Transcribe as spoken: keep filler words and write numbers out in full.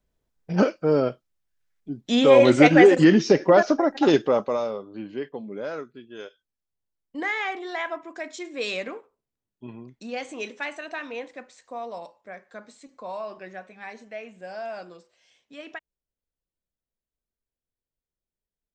Ah, E então, ele mas ele, sequestra. e ele sequestra pra quê? Pra, pra viver com a mulher? O que que é? Né, ele leva para o cativeiro. Uhum. E assim, ele faz tratamento com a, psicolo... pra- com a psicóloga, já tem mais de dez anos. E aí